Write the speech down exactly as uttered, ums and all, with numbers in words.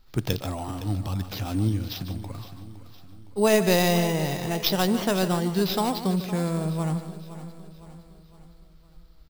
Peut-être. Alors, hein, on parlait de tyrannie, euh, c'est bon, quoi. Ouais, ben, la tyrannie, ça va dans les deux sens, donc euh, voilà.